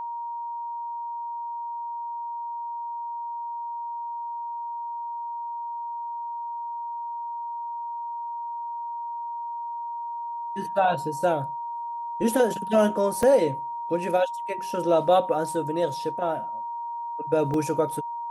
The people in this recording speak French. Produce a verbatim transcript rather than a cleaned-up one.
C'est ça, c'est ça. Juste, un- je te donne un conseil. Quand tu vas acheter quelque chose là-bas, pour un souvenir, je sais pas, un babouche ou quoi que ce soit.